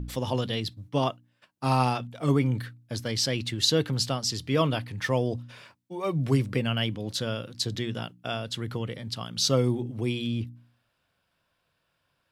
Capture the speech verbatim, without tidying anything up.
for the holidays, but uh, owing, as they say, to circumstances beyond our control, we've been unable to to do that, uh, to record it in time. So we